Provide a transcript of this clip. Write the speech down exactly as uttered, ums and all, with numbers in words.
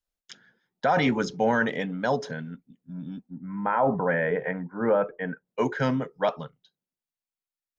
Dotty was born in Melton Mowbray and grew up in Oakham, Rutland.